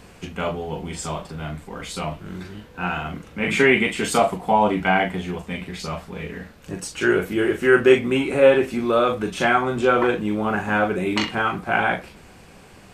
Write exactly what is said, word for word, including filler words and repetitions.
double what we sell it to them for. So mm-hmm. um, make sure you get yourself a quality bag because you will thank yourself later. It's true. If you're if you're a big meathead, if you love the challenge of it and you want to have an eighty pound pack,